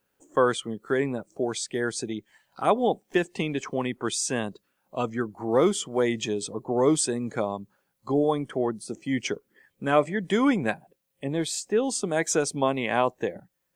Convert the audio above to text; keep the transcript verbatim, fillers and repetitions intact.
First, when you're creating that forced scarcity, I want fifteen to twenty percent of your gross wages or gross income going towards the future. Now, if you're doing that and there's still some excess money out there,